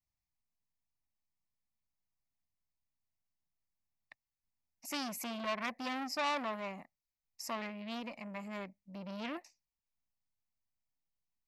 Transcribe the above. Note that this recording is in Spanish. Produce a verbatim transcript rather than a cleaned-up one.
Sí, sí, lo repienso, lo de sobrevivir en vez de vivir.